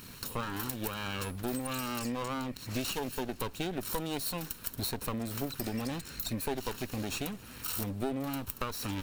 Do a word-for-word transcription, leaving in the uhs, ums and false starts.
trois. Hein. Il y a Benoît Morin qui déchire une feuille de papier. Le premier son de cette fameuse boucle de monnaie, c'est une feuille de papier qu'on déchire. Donc Benoît passe un